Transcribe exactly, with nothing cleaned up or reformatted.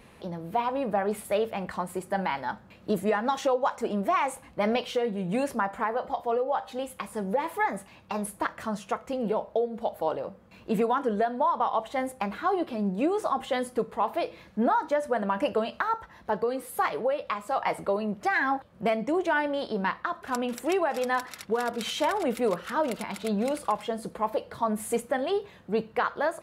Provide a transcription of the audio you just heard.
in a very, very safe and consistent manner. If you are not sure what to invest, then make sure you use my private portfolio watchlist as a reference and start constructing your own portfolio. If you want to learn more about options and how you can use options to profit not just when the market going up, but going sideways as well as going down, then do join me in my upcoming free webinar where I'll be sharing with you how you can actually use options to profit consistently regardless